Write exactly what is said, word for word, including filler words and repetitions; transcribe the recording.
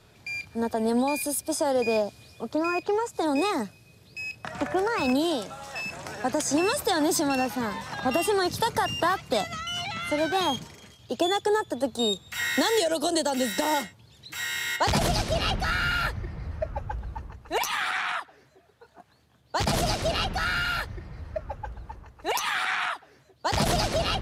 あなたネモーススペシャルで沖縄行きましたよね。行く前に私言いましたよね、島田さん。私も行きたかったって。それで行けなくなった時なんで喜んでたんですか？私が嫌いかうわ私が嫌いかうわ私が嫌い